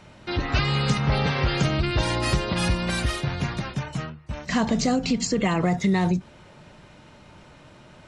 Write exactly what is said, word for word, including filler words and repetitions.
ข้าพเจ้าทิพย์สุดารัตนาวิ